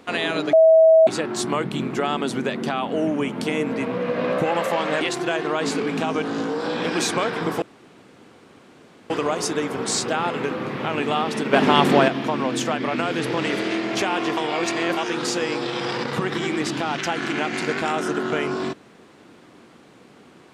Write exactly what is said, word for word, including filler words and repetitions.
Out of the he's had smoking dramas with that car all weekend in qualifying. That yesterday in the race that we covered, it was smoking before the race had even started. It only lasted about halfway up Conrod Straight, but I know there's plenty of charge of lows now. Nothing seeing Cricky in this car taking it up to the cars that have been